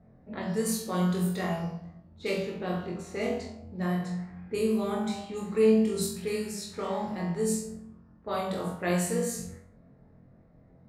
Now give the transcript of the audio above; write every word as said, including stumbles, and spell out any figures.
At this point of time, Czech Republic said that they want Ukraine to stay strong at this point of crisis